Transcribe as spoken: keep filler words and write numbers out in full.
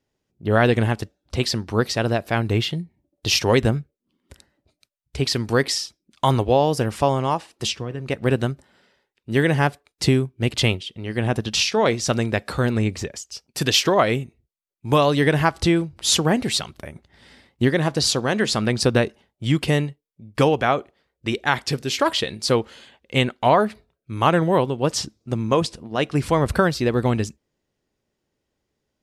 You're either going to have to take some bricks out of that foundation, destroy them, take some bricks on the walls that are falling off, destroy them, get rid of them. You're going to have to make a change, and you're going to have to destroy something that currently exists. To destroy, well, you're going to have to surrender something. You're going to have to surrender something so that you can go about the act of destruction. So in our modern world, what's the most likely form of currency that we're going to